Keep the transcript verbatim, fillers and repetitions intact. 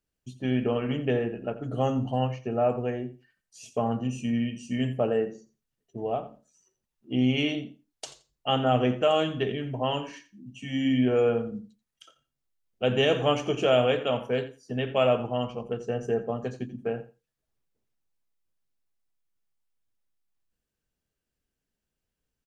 juste dans l'une des la plus grande branche de l'arbre est suspendue sur, sur une falaise, tu vois. Et en arrêtant une, une branche, tu, euh, la dernière branche que tu arrêtes, en fait, ce n'est pas la branche, en fait, c'est un serpent. Qu'est-ce que tu fais?